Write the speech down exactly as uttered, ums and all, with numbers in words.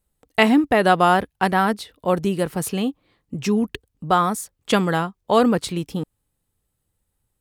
اہم پیداوار اناج اور دیگر فصلیں، جوٹ، بانس، چمڑا اور مچھلی تھیں۔